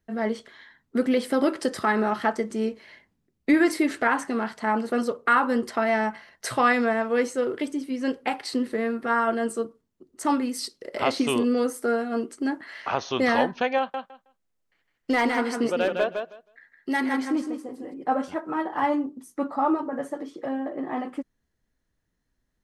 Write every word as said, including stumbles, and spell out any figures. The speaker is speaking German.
weil ich wirklich verrückte Träume auch hatte, die übelst viel Spaß gemacht haben. Das waren so Abenteuerträume, wo ich so richtig wie so ein Actionfilm war und dann so Zombies Hast du, erschießen musste und ne, hast du einen ja. Traumfänger Nein, habe ich nicht. über deinem Bett? Nein, habe ich nicht, nicht tatsächlich. Aber ich habe mal eins bekommen, aber das habe ich äh, in einer Kiste